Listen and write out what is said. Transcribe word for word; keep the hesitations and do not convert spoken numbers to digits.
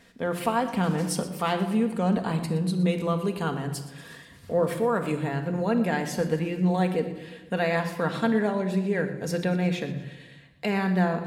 There are five comments. Five of you have gone to iTunes and made lovely comments, or four of you have, and one guy said that he didn't like it, that I asked for one hundred dollars a year as a donation. And uh,